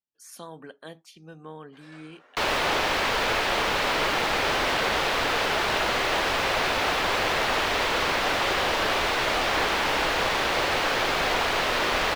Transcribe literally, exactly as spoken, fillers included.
semble intimement lié à